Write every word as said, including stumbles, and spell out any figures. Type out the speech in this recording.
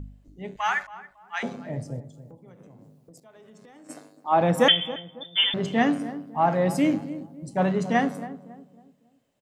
एक part I S H. Okay बच्चों, इसका resistance R S H, resistance R S C, इसका resistance